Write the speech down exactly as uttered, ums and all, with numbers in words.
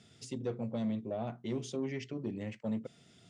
esse tipo de acompanhamento lá, eu sou o gestor dele, respondem para